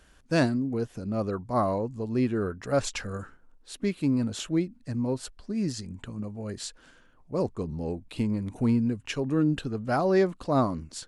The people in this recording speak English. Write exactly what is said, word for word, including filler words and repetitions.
Then, with another bow, the leader addressed her, speaking in a sweet and most pleasing tone of voice. "Welcome, O King and Queen of Children, to the Valley of Clowns.